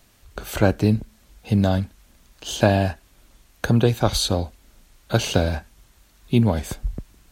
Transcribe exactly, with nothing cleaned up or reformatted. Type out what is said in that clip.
cyffredin, hunain, lle, cymdeithasol, y lle, unwaith.